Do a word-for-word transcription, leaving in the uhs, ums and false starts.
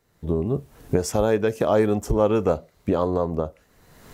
olduğunu ve saraydaki ayrıntıları da bir anlamda